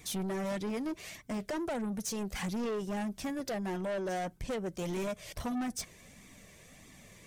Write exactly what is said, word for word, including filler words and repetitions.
Junayarian, a Gambarumbachin Tari, young Canada Lola, Pebadele, Thomas.